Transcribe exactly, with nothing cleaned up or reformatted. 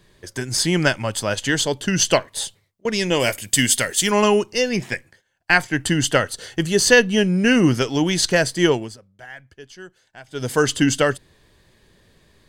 Just didn't see him that much last year. Saw two starts. What do you know after two starts? You don't know anything after two starts. If you said you knew that Luis Castillo was a bad pitcher after the first two starts,